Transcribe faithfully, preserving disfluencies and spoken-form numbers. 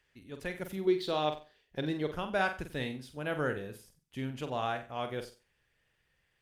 You'll take a few weeks off, and then you'll come back to things whenever it is, June, July, August,